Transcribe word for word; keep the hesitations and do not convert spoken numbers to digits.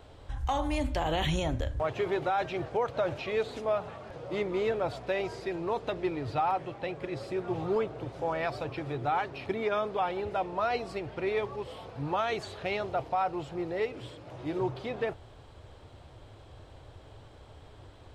aumentar a renda. Uma atividade importantíssima e Minas tem se notabilizado, tem crescido muito com essa atividade, criando ainda mais empregos, mais renda para os mineiros e no que depende